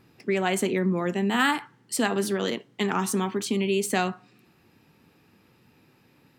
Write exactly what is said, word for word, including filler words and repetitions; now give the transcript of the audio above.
realize that you're more than that. So that was really an awesome opportunity. So